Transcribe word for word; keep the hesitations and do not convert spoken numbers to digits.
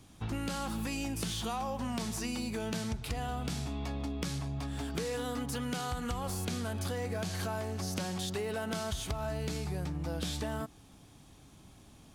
Nach Wien zu schrauben und Siegeln im Kern, während im Nahen Osten ein Träger kreist, ein stählerner, schweigender Stern.